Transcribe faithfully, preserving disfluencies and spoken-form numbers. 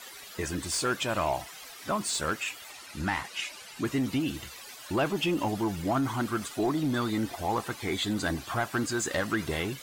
isn't to search at all. Don't search. Match with Indeed. Leveraging over one hundred forty million qualifications and preferences every day,